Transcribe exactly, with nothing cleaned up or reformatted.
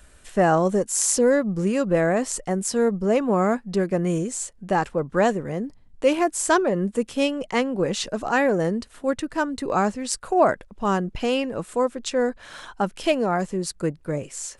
fell that Sir Bleoberis and Sir Blamor Durganis, that were brethren, they had summoned the King Anguish of Ireland for to come to Arthur's court upon pain of forfeiture of King Arthur's good grace.